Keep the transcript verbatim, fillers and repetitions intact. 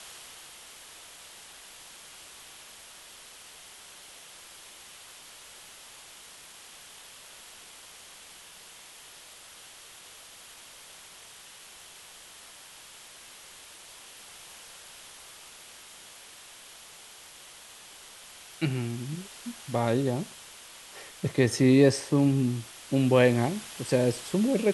Mm, vaya, es que sí es un, un buen, ¿ah? O sea, es un buen